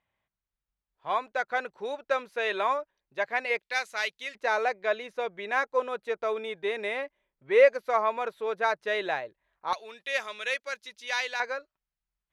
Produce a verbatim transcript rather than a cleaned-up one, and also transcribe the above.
हम तखन खूब तमसयलहुँ जखन एकटा साइकिल चालक गलीसँ बिना कोनो चेतौनी देने वेगसँ हमर सोझाँ चलि आयल आ उनटे हमरहि पर चिचिआय लागल।